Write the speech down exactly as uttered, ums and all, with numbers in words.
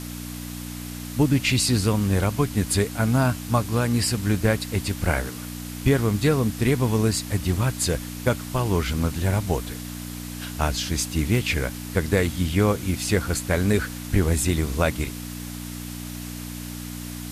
Будучи сезонной работницей, она могла не соблюдать эти правила. Первым делом требовалось одеваться, как положено для работы. А с шести вечера, когда ее и всех остальных привозили в лагерь,